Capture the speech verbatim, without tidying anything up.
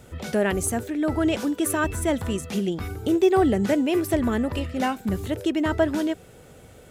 दौरान सफर लोगों ने उनके साथ सेल्फीज भी लीं। इन दिनों लंदन में मुसलमानों के खिलाफ नफरत की बिना पर होने